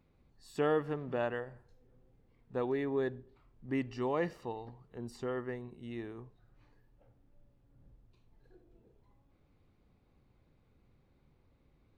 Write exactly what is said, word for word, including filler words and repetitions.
serve Him better, that we would be joyful in serving You.